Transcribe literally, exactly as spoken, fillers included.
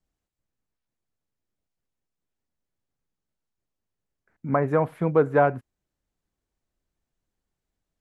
Mas é um filme baseado